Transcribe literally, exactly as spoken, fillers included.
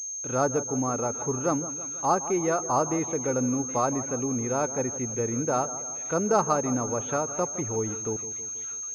ರಾಜಕುಮಾರ ಖುರ್ರಂ ಆಕೆಯ ಆದೇಶಗಳನ್ನು ಪಾಲಿಸಲು ನಿರಾಕರಿಸಿದ್ದರಿಂದ ಕಂದಹಾರಿನ ವಶ ತಪ್ಪಿಹೋಯಿತು.